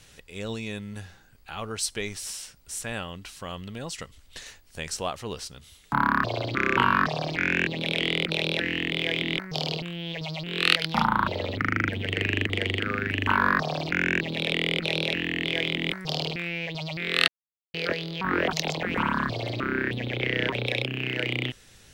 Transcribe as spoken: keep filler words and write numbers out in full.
alien outer space sound from the Maelstrom. Thanks a lot for listening.